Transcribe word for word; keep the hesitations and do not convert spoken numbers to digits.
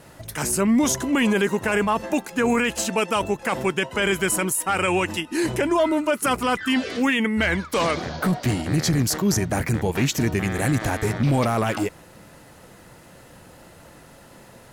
Ca să musc mâinile cu care mă apuc de urechi și mă dau cu capul de pereți de să-mi sară ochii, că nu am învățat la timp Win Mentor. Copii, ne cerem scuze, dar când poveștile devin realitate, morala e